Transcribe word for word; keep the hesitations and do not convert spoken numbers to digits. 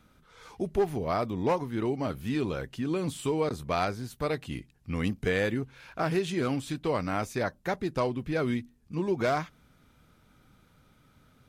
O povoado logo virou uma vila que lançou as bases para que, no Império, a região se tornasse a capital do Piauí, no lugar